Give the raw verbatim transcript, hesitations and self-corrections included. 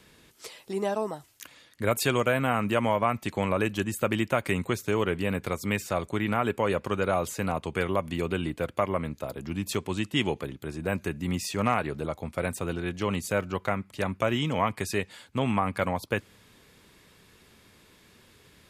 Linea Roma. Grazie Lorena, andiamo avanti con la legge di stabilità che in queste ore viene trasmessa al Quirinale e poi approderà al Senato per l'avvio dell'iter parlamentare. Giudizio positivo per il presidente dimissionario della Conferenza delle Regioni Sergio Chiamparino, anche se non mancano aspetti